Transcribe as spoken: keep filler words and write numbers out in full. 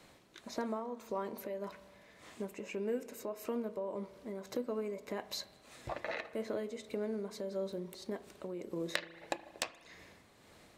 It's a mallard flank feather, and I've just removed the fluff from the bottom and I've took away the tips. Basically just come in with my scissors and snip, away it goes.